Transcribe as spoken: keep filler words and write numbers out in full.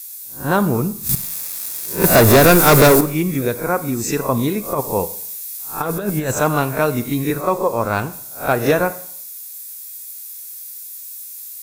Namun, ajaran Abauddin juga kerap diusir pemilik toko. Abah biasa mangkal di pinggir toko orang, tak jarak